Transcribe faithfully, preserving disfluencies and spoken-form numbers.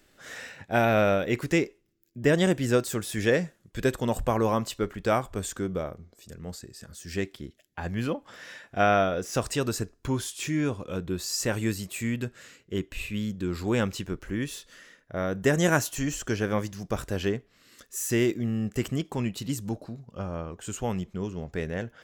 Euh, écoutez, dernier épisode sur le sujet. Peut-être qu'on en reparlera un petit peu plus tard parce que bah, finalement c'est, c'est un sujet qui est amusant. Euh, sortir de cette posture de sérieuxitude et puis de jouer un petit peu plus. Euh, dernière astuce que j'avais envie de vous partager, c'est une technique qu'on utilise beaucoup, euh, que ce soit en hypnose ou en P N L.